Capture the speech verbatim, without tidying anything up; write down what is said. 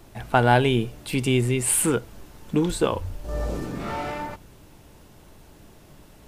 法拉利 G T Z 四 Lusso。